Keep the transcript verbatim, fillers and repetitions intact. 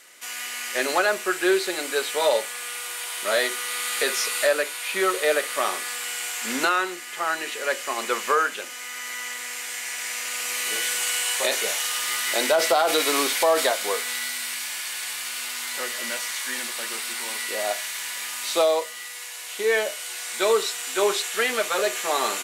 And what I'm producing in this vault, right, it's ele pure electrons, non-tarnished electron, the virgin. And, and that's the how the little spark gap works. Starts to mess the screen if I go too close. Yeah. So here, those those stream of electrons